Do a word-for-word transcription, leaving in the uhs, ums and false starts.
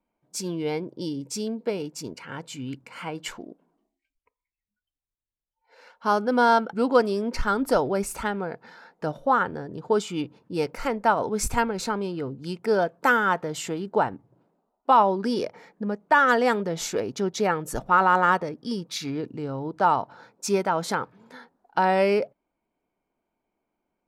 警员已经被警察局开除。好，那么如果您常走 Westheimer 的话呢，你或许也看到 Westheimer 上面有一个大的水管爆裂，那么大量的水就这样子哗啦啦的一直流到街道上，而